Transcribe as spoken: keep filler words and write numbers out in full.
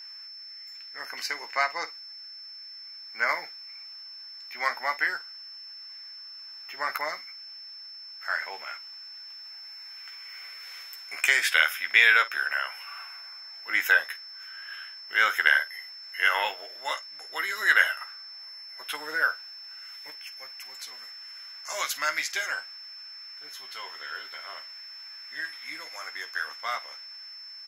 You want to come sit with Papa? No? Do you want to come up here? Do you want to come up? Alright, hold on. Okay, Steph, you made it up here now. What do you think? What are you looking at? You know, what What are you looking at? What's over there? What's, what, what's over there? Oh, it's Mommy's dinner. That's what's over there, isn't it, huh? You're, you don't want to be up here with Papa.